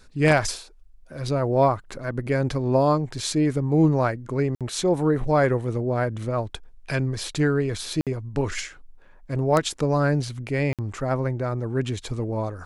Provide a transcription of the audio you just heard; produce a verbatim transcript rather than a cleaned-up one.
Yes, as I walked, I began to long to see the moonlight gleaming silvery white over the wide veldt and mysterious sea of bush, and watch the lines of game travelling down the ridges to the water.